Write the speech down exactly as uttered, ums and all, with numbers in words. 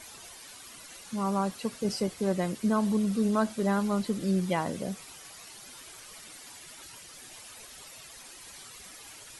Vallahi çok teşekkür ederim. İnan bunu duymak bile bana çok iyi geldi.